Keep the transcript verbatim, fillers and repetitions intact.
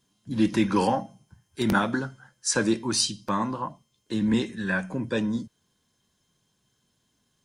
Il était grand, aimable, savait aussi peindre, aimait la compagnie.